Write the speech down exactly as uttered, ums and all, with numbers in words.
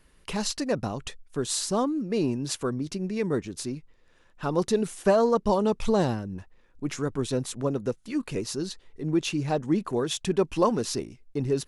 Casting about for some means for meeting the emergency, Hamilton fell upon a plan which represents one of the few cases in which he had recourse to diplomacy in his